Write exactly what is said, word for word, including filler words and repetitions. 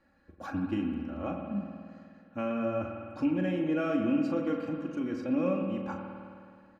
관계입니다. 음. 아, 국민의힘이나 윤석열 캠프 쪽에서는 이 박